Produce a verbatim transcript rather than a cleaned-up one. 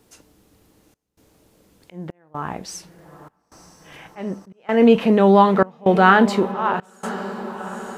in their lives. And the enemy can no longer hold on to us